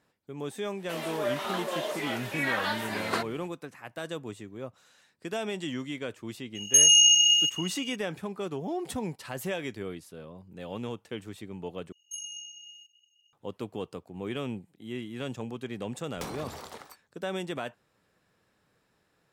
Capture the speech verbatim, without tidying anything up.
뭐 수영장도 인피니티 풀이 있느냐 없느냐 뭐 이런 것들 다 따져보시고요. 그 다음에 이제 육 위가 조식인데 또 조식에 대한 평가도 엄청 자세하게 되어 있어요. 네, 어느 호텔 조식은 뭐가 좋고 어떻고 어떻고 뭐 이런 이런 정보들이 넘쳐나고요. 그 다음에 이제 맛